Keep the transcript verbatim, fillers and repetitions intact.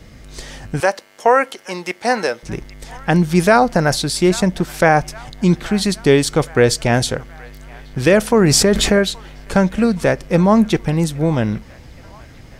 That pork independently and without an association to fat increases the risk of breast cancer. Therefore, researchers conclude that among Japanese women